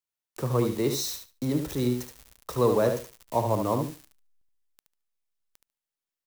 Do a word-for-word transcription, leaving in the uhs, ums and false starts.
cyhoeddus un pryd clywed ohonom